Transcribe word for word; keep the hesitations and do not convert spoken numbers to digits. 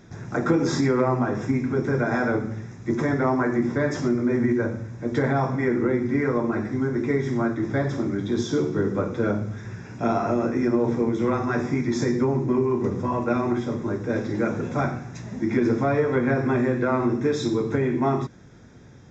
I couldn't see around my feet with it. I had to depend on my defenseman maybe to, to help me a great deal. And my communication with my defenseman was just super. But, uh, uh, you know, if it was around my feet, he'd say, don't move or fall down or something like that. You got the puck. Because if I ever had my head down like this, it would pain months.